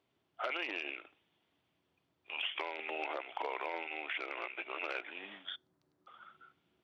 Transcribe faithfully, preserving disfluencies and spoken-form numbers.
همه دوستان و همکاران و شنوندگان عزیز